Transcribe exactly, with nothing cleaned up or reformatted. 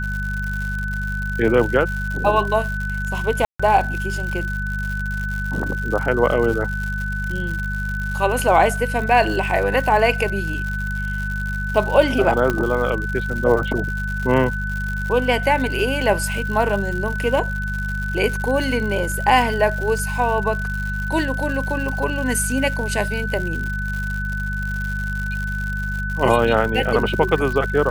ايه ده بجد؟ اه والله صاحبتي عندها ابلكيشن كده. ده حلو قوي ده. امم خلاص لو عايز تفهم بقى الحيوانات عليك به. طب قول لي بقى، هنزل انا الابلكيشن ده واشوف. امم قول لي هتعمل ايه لو صحيت مره من النوم كده لقيت كل الناس اهلك واصحابك كله كله كله كله ناسينك ومش عارفين انت مين. اه ناسيين يعني بجد انا مش فاقد الذاكره.